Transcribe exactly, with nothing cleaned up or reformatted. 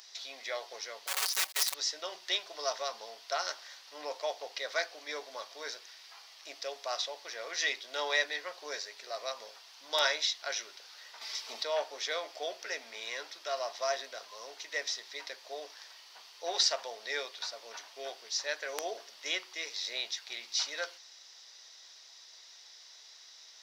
um pouquinho de álcool gel com você, porque se você não tem como lavar a mão, tá num local qualquer, vai comer alguma coisa, então passa o álcool gel. É o jeito, não é a mesma coisa que lavar a mão, mas ajuda. Então o álcool gel é um complemento da lavagem da mão, que deve ser feita com ou sabão neutro, sabão de coco, etcétera, ou detergente, porque ele tira